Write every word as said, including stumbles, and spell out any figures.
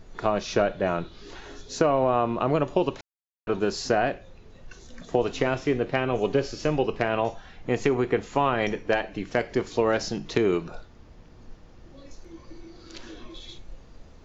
cause shutdown. So um, I'm going to pull the panel out of this set, pull the chassis in the panel, we'll disassemble the panel, and see if we can find that defective fluorescent tube.